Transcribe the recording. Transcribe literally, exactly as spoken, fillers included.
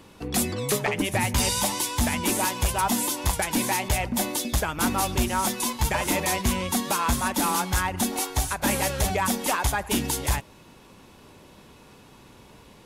Benny Bennett, Benny Gannigat, Benny Bennett. Tamam olmina, dale beni, bağırma dağlar. Abaylar kuya, kapatınlar.